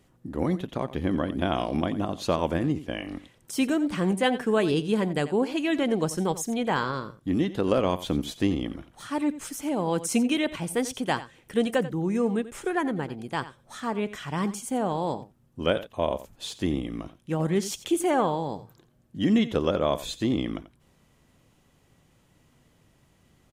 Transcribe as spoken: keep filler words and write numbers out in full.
Going to talk to him right now might not solve anything. 지금 당장 그와 얘기한다고 해결되는 것은 없습니다. You need to let off some steam. 화를 푸세요. 증기를 발산시키다. 그러니까 노여움을 풀으라는 말입니다. 화를 가라앉히세요. Let off steam. 열을 식히세요. You need to let off steam.